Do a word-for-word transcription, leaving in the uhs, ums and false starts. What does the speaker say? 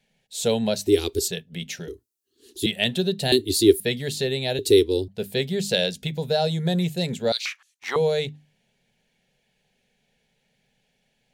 so must the opposite be true. So you enter the tent, you see a figure sitting at a table. The figure says, people value many things, Rush. Joy,